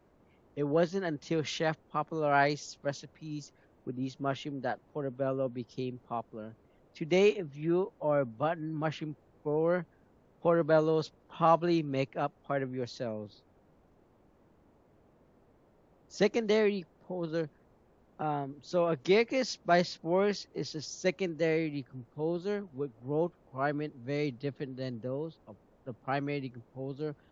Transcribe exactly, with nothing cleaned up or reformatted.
It wasn't until chef popularized recipes with these mushrooms that portobello became popular. Today, if you are a button mushroom thrower, portobellos probably make up part of your sales. Secondary composer. Um, so Agaricus bisporus is a secondary decomposer with growth requirement very different than those of the primary decomposer